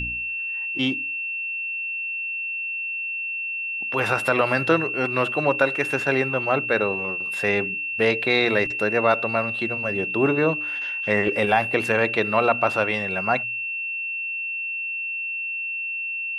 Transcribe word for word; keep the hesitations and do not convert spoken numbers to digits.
Y pues hasta el momento no no es como tal que esté saliendo mal, pero se ve que la historia va a tomar un giro medio turbio. El, el ángel se ve que no la pasa bien en la máquina.